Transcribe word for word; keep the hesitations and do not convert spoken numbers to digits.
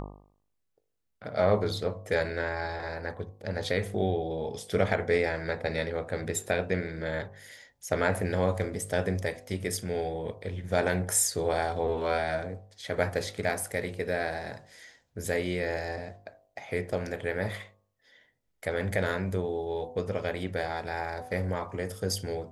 اه بالظبط يعني انا أنا كنت انا شايفه اسطوره حربيه عامه. يعني هو كان بيستخدم، سمعت ان هو كان بيستخدم تكتيك اسمه الفالانكس، وهو شبه تشكيل عسكري كده، زي حيطه من الرماح. كمان كان عنده قدره غريبه على فهم عقليه خصمه